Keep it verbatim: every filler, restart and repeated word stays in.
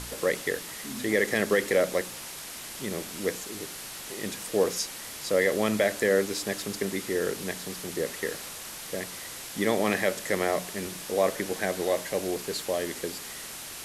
right here. So you got to kind of break it up, like, you know, with, with into fourths. So I got one back there, this next one's going to be here, the next one's going to be up here. Okay, you don't want to have to come out, and a lot of people have a lot of trouble with this fly because